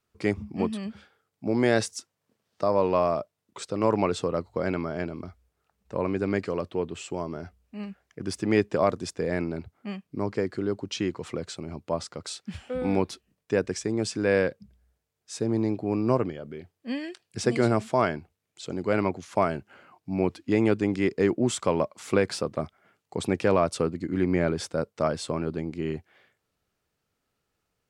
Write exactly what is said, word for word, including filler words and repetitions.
mutta mm-hmm. mun mielestä tavallaan, kun sitä normalisoidaan koko enemmän ja enemmän, tavallaan mitä mekin ollaan tuotu Suomeen. Mm. Ja tietysti miettii artisteja ennen. Mm. No okei, okay, kyllä joku Chico Flex on ihan paskaksi. Mm. Mutta tiedättekö, se on silleen semi niin kuin normijäbi. Mm. Ja sekin niin on ihan fine. Se on niin kuin enemmän kuin fine. Mutta jengi jotenkin ei uskalla flexata, koska ne kelaa, että se on jotenkin ylimielistä tai se on jotenkin